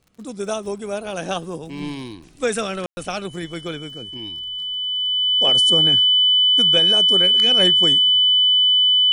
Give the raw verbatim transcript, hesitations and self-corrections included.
കൂട്ടത്തിൽ ഇതാ നോക്കി വേറെ ആളെ അതോ പൈസ വേണ്ട സാറിന് ഫ്രീ പോയിക്കോളി പോയിക്കോളി പടച്ചോനെ ഇത് വല്ലാത്തൊരു ഇടങ്ങേറായി പോയി.